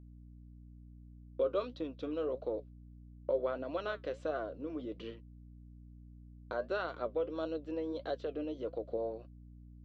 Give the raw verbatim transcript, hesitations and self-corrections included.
Bɔdɔm tuntum no rokɔ. Ɔwɔ anammɔn akɛse a no mu yɛ duru. Adze a abɔdoma no dze n'enyi akyerɛ do no yɛ kɔkɔɔ.